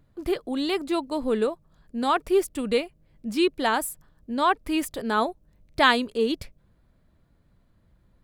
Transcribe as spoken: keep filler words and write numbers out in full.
মধ্যে উল্লেখযোগ্য হল Northeast today, G plus, Northeast নাউ, টাইম এইট।